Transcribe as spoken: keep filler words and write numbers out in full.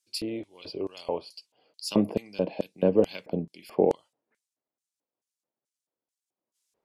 curiosity was aroused, something that had never happened before.